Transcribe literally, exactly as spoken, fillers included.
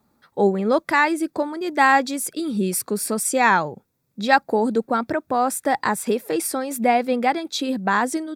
ou em locais e comunidades em risco social. De acordo com a proposta, as refeições devem garantir base nutricional